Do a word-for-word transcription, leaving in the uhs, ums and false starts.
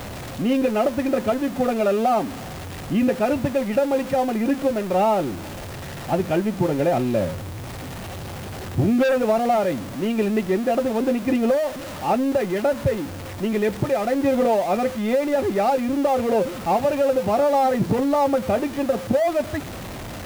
நீங்கள் நடத்துகின்ற கல்விக்கூடங்கள் எல்லாம் இந்த கருத்துக்கள் இடமளிக்காமல் இருக்கும் என்றால் அது கல்விக்கூடங்களே அல்ல. உங்களது வரலாறை நீங்கள் இன்னைக்கு எந்த இடத்துக்கு வந்து நிற்கிறீங்களோ அந்த இடத்தை நீங்கள் எப்படி அடைந்தீர்களோ அதற்கு ஏணியாக யார் இருந்தார்களோ அவர்களது வரலாறை சொல்லாமல் தடுக்கின்ற போகத்தை